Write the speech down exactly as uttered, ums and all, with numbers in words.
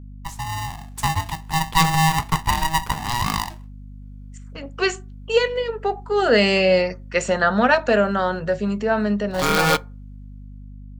Pues tiene un poco de que se enamora, pero no, definitivamente no es una